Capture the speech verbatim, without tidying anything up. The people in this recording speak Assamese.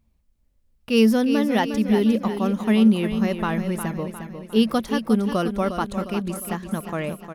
কেইজনমান ৰাতি বিয়লি অকলশৰে নিৰ্ভয়ে পাৰ হৈ যাব, এই কথা কোনো গল্পৰ পাঠকে বিশ্বাস নকৰে।